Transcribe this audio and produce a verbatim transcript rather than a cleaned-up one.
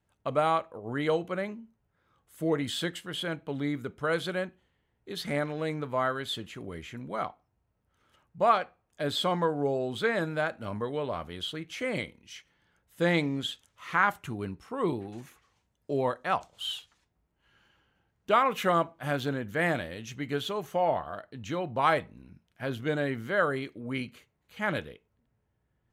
about reopening. forty-six percent believe the president is handling the virus situation well. But as summer rolls in, that number will obviously change. Things have to improve or else. Donald Trump has an advantage because so far Joe Biden has been a very weak candidate.